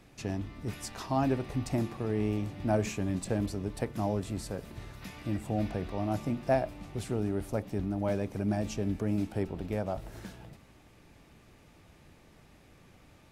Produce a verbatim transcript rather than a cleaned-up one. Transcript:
It's kind of a contemporary notion in terms of the technologies that inform people, and I think that was really reflected in the way they could imagine bringing people together.